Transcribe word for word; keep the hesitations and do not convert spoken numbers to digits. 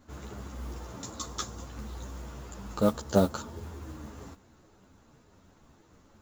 Как так?